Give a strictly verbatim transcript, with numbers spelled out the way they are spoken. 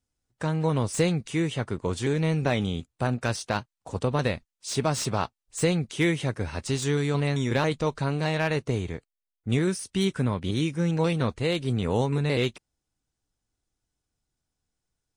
刊後のせんきゅうひゃくごじゅうねんだいに一般化した言葉で、しばしば、せんきゅうひゃくはちじゅうよねん由来と考えられている。ニュースピークの B 群語彙の定義におおむね影響。